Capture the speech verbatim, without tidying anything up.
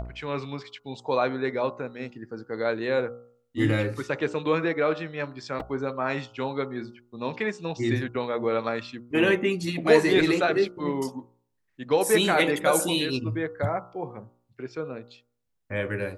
Tinha umas músicas, tipo, uns collabs legal também, que ele fazia com a galera. E, tipo, essa questão do underground mesmo, de ser uma coisa mais Djonga mesmo. Tipo, não que ele não Isso. seja o Djonga agora, mas, tipo... Eu não entendi, mas começo, ele... sabe? Tipo, igual o B K, Sim, é, B K, tipo o começo assim... do B K, porra, impressionante. É verdade.